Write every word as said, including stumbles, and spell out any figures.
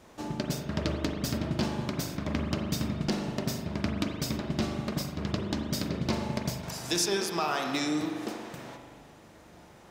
This is my new